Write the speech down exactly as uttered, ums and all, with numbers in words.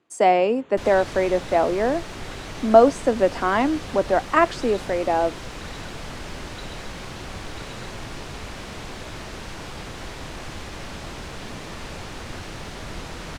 say that they're afraid of failure, most of the time, what they're actually afraid of